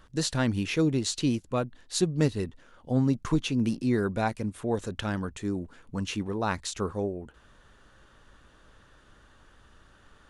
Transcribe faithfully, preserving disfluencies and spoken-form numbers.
This time he showed his teeth, but submitted, only twitching the ear back and forth a time or two when she relaxed her hold.